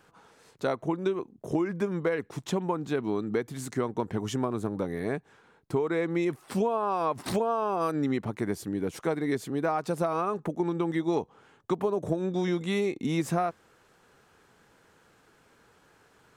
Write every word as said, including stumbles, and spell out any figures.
자, 골든, 골든벨 구천 번째 분, 매트리스 교환권 백오십만 원 상당의 도레미 푸아, 푸아 님이 받게 됐습니다. 축하드리겠습니다. 아차상 복근 운동기구 끝번호 공구육이 이사